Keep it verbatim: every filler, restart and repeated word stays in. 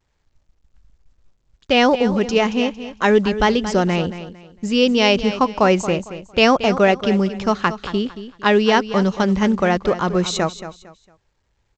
তেওঁ উভতি আহে আৰু দীপালীক জনায়, যিয়ে ন্যায়াধীশক কয় যে তেওঁ এগৰাকী মুখ্য সাক্ষী আৰু ইয়াক অনুসন্ধান কৰাটো আৱশ্যক।